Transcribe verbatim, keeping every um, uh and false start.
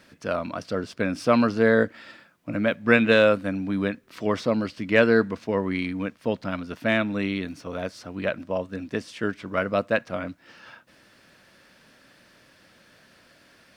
Um, I started spending summers there. When I met Brenda, then we went four summers together before we went full-time as a family, and so that's how we got involved in this church right about that time.